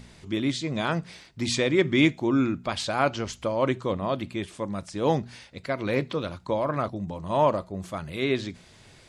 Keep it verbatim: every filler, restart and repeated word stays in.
Bellissimo di Serie B col passaggio storico, no, di che formazione e Carletto della Corna con Bonora, con Fanesi.